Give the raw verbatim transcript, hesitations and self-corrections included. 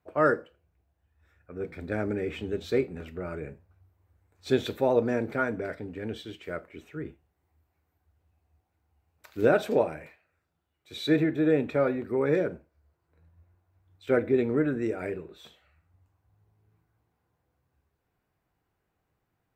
part of the contamination that Satan has brought in since the fall of mankind back in Genesis chapter three. That's why, to sit here today and tell you, go ahead, start getting rid of the idols.